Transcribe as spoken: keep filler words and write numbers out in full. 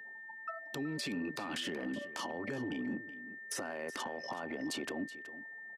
东晋大诗人陶渊明在《桃花源记》中